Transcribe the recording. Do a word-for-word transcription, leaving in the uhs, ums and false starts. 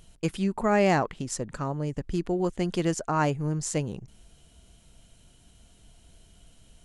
"If you cry out," he said calmly, "the people will think it is I who am singing."